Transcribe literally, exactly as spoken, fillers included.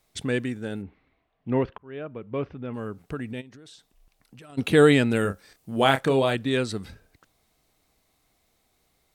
maybe than North Korea, but both of them are pretty dangerous. John Kerry and their wacko ideas of